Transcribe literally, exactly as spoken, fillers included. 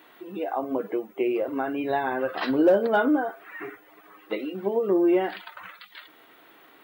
Cái ông mà trụ trì ở Manila là ông lớn lắm đó, tỷ phú nuôi á.